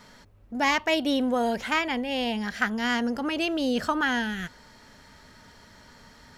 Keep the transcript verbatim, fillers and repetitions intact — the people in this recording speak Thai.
แวะไปดีมเวิร์แค่นั้นเองอะค่ะงานมันก็ไม่ได้มีเข้ามา